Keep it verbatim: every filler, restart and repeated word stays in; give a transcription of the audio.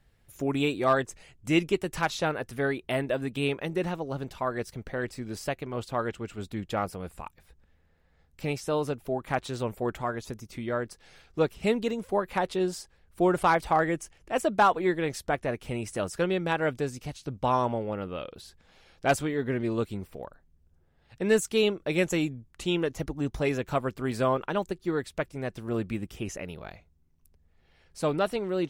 forty-eight yards, did get the touchdown at the very end of the game, and did have eleven targets compared to the second most targets, which was Duke Johnson with five. Kenny Stills had four catches on four targets, fifty-two yards. Look, him getting four catches, four to five targets, that's about what you're going to expect out of Kenny Stills. It's going to be a matter of, does he catch the bomb on one of those? That's what you're going to be looking for. In this game, against a team that typically plays a cover three zone, I don't think you were expecting that to really be the case anyway. So nothing really